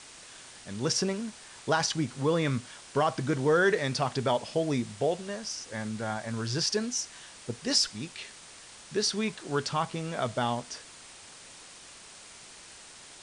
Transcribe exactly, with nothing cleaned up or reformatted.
and listening. Last week, William brought the good word and talked about holy boldness and uh, and resistance. But this week, this week we're talking about